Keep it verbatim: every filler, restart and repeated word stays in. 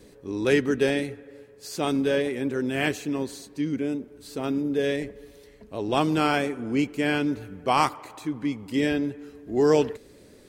Labor Day, Sunday, International Student Sunday, Alumni Weekend, Bach to begin, World